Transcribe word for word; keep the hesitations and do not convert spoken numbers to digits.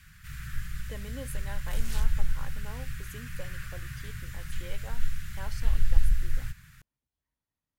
Der Minnesänger Reinmar von Hagenau besingt seine Qualitäten als Jäger, Herrscher und Gastgeber.